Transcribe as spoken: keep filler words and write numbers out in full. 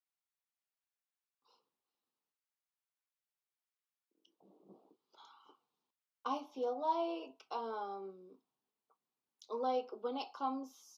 I feel like um like when it comes